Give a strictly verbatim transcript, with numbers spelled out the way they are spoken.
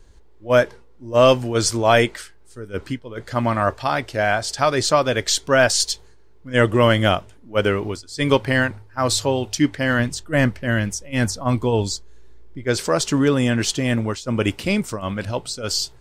what love was like for the people that come on our podcast, how they saw that expressed when they were growing up, whether it was a single-parent household, two parents, grandparents, aunts, uncles, because for us to really understand where somebody came from, it helps us